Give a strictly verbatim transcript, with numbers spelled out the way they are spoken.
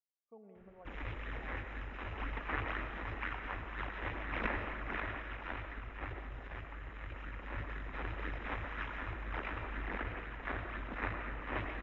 พรุ่งนี้มันวันหยุด